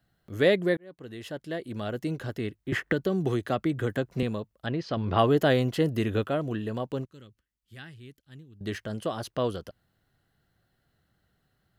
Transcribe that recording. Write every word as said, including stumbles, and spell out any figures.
वेगवेगळ्या प्रदेशांतल्या इमारतींखातीर इश्टतम भुंयकांपी घटक नेमप आनी संभाव्यतायेचें दीर्घकाळ मूल्यमापन करप ह्या हेत आनी उद्दिश्टांचो आस्पाव जाता.